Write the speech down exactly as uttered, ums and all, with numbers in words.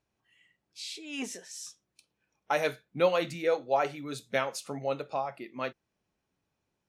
Jesus. I have no idea why he was bounced from one to Pac. It might